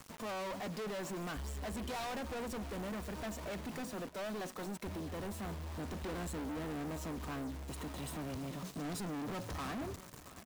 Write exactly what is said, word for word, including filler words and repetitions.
Pro Adidas y más. Así que ahora puedes obtener ofertas épicas sobre todas las cosas que te interesan. No te pierdas el día de Amazon Prime este trece de enero. ¿No es un libro Prime?